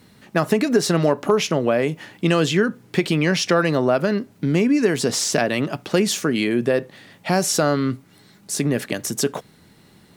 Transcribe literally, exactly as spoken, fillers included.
Now, think of this in a more personal way. You know, as you're picking your starting eleven, maybe there's a setting, a place for you that has some significance. It's a